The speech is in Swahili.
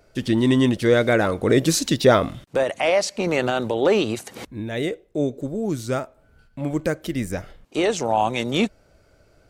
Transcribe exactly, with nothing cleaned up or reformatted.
Kyenyini nyini kyoyagala nkola ekyo si kikyamu. But asking in unbelief naye okubuuza mu butakkiriza is wrong, and you